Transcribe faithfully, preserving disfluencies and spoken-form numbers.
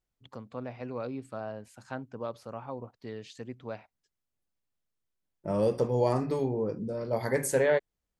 كان طالع حلو قوي، فسخنت بقى بصراحة ورحت اشتريت واحد. اه طب هو عنده ده لو حاجات سريعة